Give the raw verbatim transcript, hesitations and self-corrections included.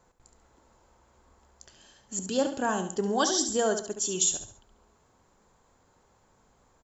сберпрайм ты можешь сделать потише